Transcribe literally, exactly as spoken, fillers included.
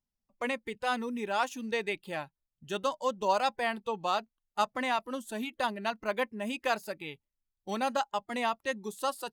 ਆਪਣੇ ਪਿਤਾ ਨੂੰ ਨਿਰਾਸ਼ ਹੁੰਦੇ ਦੇਖਿਆ ਜਦੋਂ ਉਹ ਦੌਰਾ ਪੈਣ ਤੋਂ ਬਾਅਦ ਆਪਣੇ ਆਪ ਨੂੰ ਸਹੀ ਢੰਗ ਨਾਲ ਪ੍ਰਗਟ ਨਹੀਂ ਕਰ ਸਕੇ। ਉਨ੍ਹਾਂ ਦਾ ਆਪਣੇ ਆਪ 'ਤੇ ਗੁੱਸਾ ਸੱਚਮੁੱਚ